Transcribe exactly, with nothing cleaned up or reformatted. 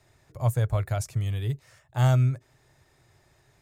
Off Air podcast community. Um,